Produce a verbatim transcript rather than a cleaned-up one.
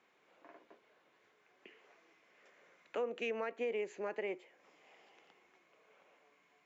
Тонкие материи смотреть.